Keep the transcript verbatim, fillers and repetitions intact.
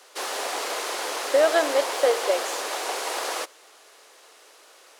Höre Mitteltext.